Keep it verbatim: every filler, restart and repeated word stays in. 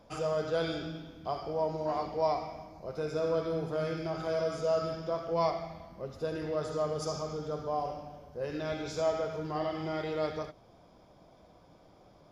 عز وجل أقوم وأقوى. وتزودوا فإن خير الزاد التقوى واجتنبوا أسباب سخط الجبار فإن أجسادكم على النار لا تقوى.